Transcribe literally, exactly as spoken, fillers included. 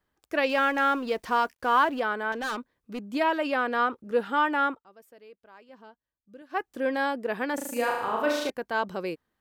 क्रयाणां यथा कार् यानानां, विद्यालयानां, गृहाणाम् अवसरे प्रायः बृहत् ऋण ग्रहणस्य आवश्यकता भवेत्।